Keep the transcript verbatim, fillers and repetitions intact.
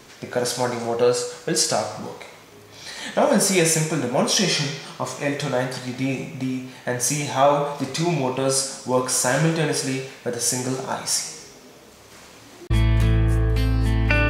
the corresponding motors will start working. Now we'll see a simple demonstration of L two nine thirty D and see how the two motors work simultaneously with a single I C.